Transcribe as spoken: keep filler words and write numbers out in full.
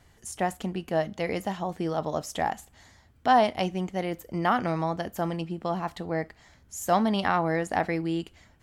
stress can be good. There is a healthy level of stress. But I think that it's not normal that so many people have to work so many hours every week